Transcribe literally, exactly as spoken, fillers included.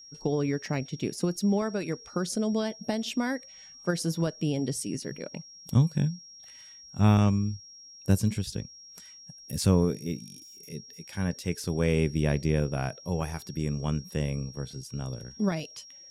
goal you're trying to do. So it's more about your personal benchmark versus what the indices are doing. Okay. Um, that's interesting. So it, it, it kind of takes away the idea that, oh, I have to be in one thing versus another. Right.